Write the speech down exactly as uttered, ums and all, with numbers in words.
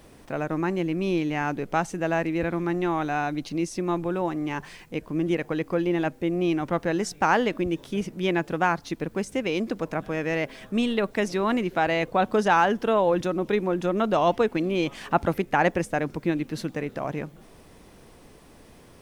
tra la Romagna e l'Emilia, a due passi dalla Riviera Romagnola, vicinissimo a Bologna e come dire con le colline e l'Appennino proprio alle spalle, quindi chi viene a trovarci per questo evento potrà poi avere mille occasioni di fare qualcos'altro o il giorno prima o il giorno dopo e quindi approfittare per stare un pochino di più sul territorio.